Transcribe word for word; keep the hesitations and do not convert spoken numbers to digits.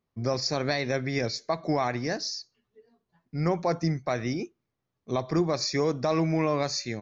del Servei de Vies Pecuàries no pot impedir l'aprovació de l'homologació.